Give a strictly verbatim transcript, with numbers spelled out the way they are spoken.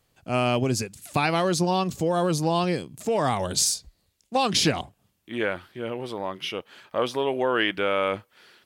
uh, what is it? Five hours long, four hours long, four hours. Long show. Yeah, yeah, it was a long show. I was a little worried. Uh,